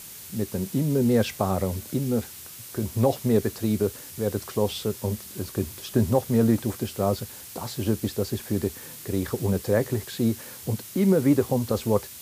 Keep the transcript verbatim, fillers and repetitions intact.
mit dem immer mehr Sparen und immer noch mehr Betriebe werden geschlossen und es stehen noch mehr Leute auf der Straße. Das ist etwas, das ist für die Griechen unerträglich gewesen. Und immer wieder kommt das Wort